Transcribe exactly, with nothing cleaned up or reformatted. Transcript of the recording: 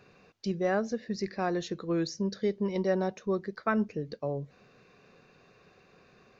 Diverse physikalische Größen treten in der Natur gequantelt auf.